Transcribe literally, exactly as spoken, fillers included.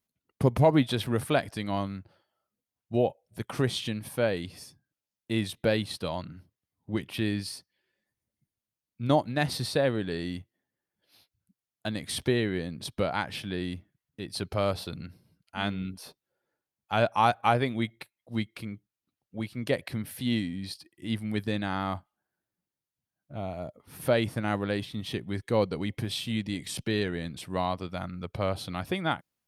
probably just reflecting on what the Christian faith is based on, which is not necessarily an experience, but actually it's a person. And I, I, I think we we can we can get confused even within our uh, faith and our relationship with God, that we pursue the experience rather than the person. I think that